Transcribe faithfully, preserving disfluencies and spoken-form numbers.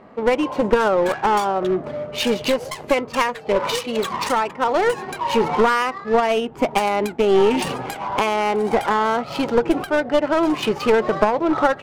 Ready to go. Um, she's just fantastic. She's tricolor. She's black, white, and beige, and uh, she's looking for a good home. She's here at the Baldwin Park